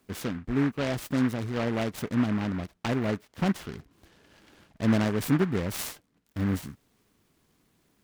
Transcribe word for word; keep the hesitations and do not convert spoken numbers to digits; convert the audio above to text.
There's certain bluegrass things I hear I like. So in my mind, I'm like, I like country. And then I listen to this, and this